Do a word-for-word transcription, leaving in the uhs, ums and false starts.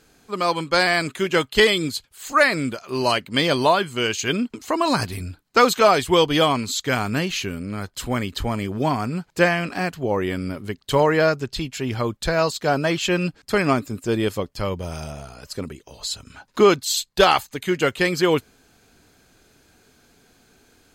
The Melbourne band Kujo King's Friend Like Me, a live version from Aladdin. Those guys will be on Ska Nation twenty twenty-one down at Warrion, Victoria, the Tea Tree Hotel. Ska Nation, twenty-ninth and thirtieth of October. It's going to be awesome. Good stuff. The Kujo Kings, they always